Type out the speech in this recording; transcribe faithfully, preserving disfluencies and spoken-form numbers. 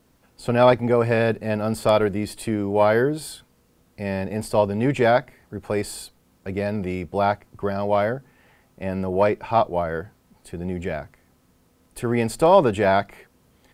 So now I can go ahead and unsolder these two wires and install the new jack, replace again the black ground wire and the white hot wire to the new jack. To reinstall the jack,